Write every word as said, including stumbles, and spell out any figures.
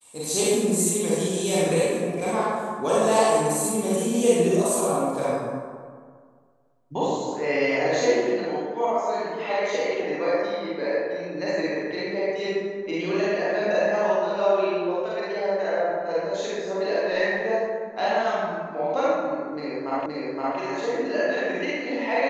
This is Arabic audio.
انت شايف ان السينما دي هي مرايه المجتمع، ولا ان السينما دي هي اللي بتاثر على المجتمع؟ بص، آه، انا شايف ان الموضوع اصلا ان في حاجه شائكه دلوقتي بقت في الناس اللي بتتكلم فيها كتير، ان يقول لك الافلام بقى فيها بلطجه والبلطجه دي هت- هتنتشر بسبب الافلام وكده. انا معترض م- مع مع كده. انا شايف ان الافلام بتنقل حاجه